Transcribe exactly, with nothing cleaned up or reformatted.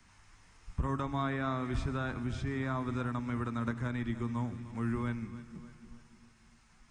പ്രൗഢമായ വിശദ വിഷയാവതരണം ഇവിടെ നടക്കാനിരിക്കുന്നു. മുഴുവൻ